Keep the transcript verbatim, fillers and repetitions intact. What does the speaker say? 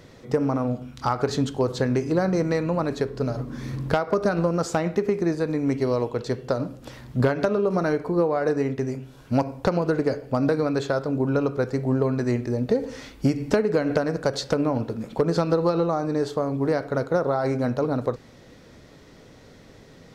నిత్యం మనం ఆకర్షించుకోవచ్చండి, ఇలాంటి ఎన్నెన్నో మనకు చెప్తున్నారు. కాకపోతే అందులో ఉన్న సైంటిఫిక్ రీజన్ నేను మీకు ఇవాళ ఒకటి చెప్తాను. గంటలలో మనం ఎక్కువగా వాడేది ఏంటిది? మొట్టమొదటిగా వందకి వంద శాతం గుళ్ళలో ప్రతి గుళ్ళో ఉండేది ఏంటిదంటే ఇత్తడి గంట అనేది ఖచ్చితంగా ఉంటుంది. కొన్ని సందర్భాలలో ఆంజనేయ స్వామి గుడి అక్కడక్కడ రాగి గంటలు కనపడుతుంది.